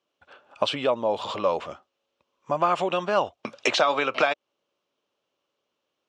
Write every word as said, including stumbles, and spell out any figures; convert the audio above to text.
Als we Jan mogen geloven. Maar waarvoor dan wel? Ik zou willen pleiten...